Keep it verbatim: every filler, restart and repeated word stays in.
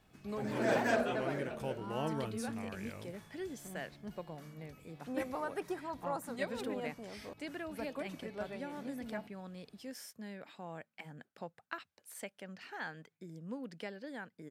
Man gonna call the long run scenario. Det är mycket repriser på gång nu i vatten. Ja, jag förstår det. Det beror helt enkelt på att jag och Lina Campioni just nu har en pop-up second hand i modgallerian i